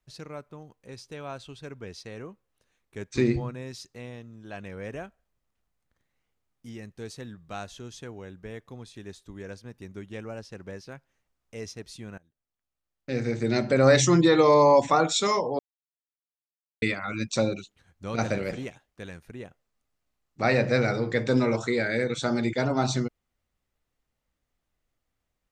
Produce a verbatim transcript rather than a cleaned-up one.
hace rato este vaso cervecero que tú Sí, pones en la nevera y entonces el vaso se vuelve como si le estuvieras metiendo hielo a la cerveza. Excepcional. excepcional. ¿Pero es un hielo falso o ya, al echar No, la te la cerveza? enfría, te la enfría. Vaya tela, tú, qué tecnología, ¿eh? Los americanos van siempre